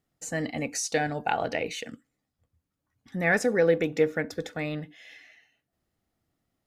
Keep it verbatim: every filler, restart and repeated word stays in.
and external validation. And there is a really big difference between